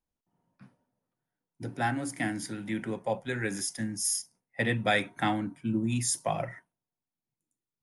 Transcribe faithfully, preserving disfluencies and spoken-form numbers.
The plan was cancelled due to a popular resistance headed by Count Louis Sparre.